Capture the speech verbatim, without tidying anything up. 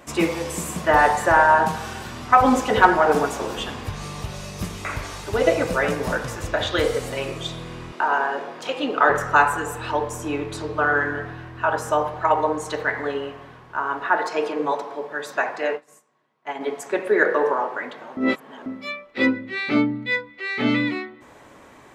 students that uh, problems can have more than one solution. The way that your brain works, especially at this age, uh, taking arts classes helps you to learn how to solve problems differently, um, how to take in multiple perspectives, and it's good for your overall brain development.